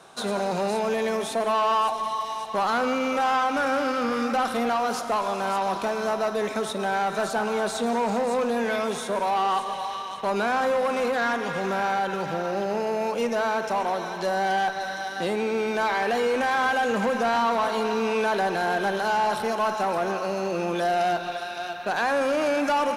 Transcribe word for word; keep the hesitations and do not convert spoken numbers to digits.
لليسرى وأما من بخل واستغنى وكذب بالحسنى فسنيسره للعسرى وما يغني عنه ماله إذا تردى إن علينا للهدى وإن لنا للآخرة والأولى فأنذرت